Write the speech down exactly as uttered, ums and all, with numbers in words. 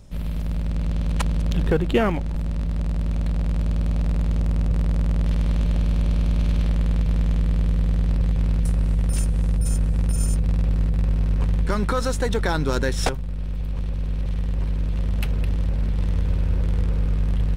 Carichiamo. Con cosa stai giocando adesso?